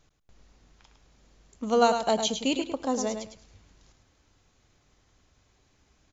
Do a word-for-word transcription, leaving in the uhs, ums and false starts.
влад а четыре показать